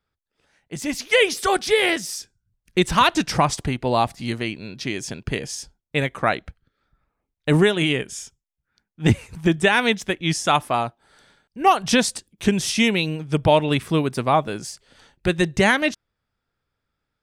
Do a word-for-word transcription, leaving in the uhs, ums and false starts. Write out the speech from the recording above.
Is this yeast or jizz? It's hard to trust people after you've eaten jizz and piss in a crepe. It really is. The, the damage that you suffer, not just consuming the bodily fluids of others, but the damage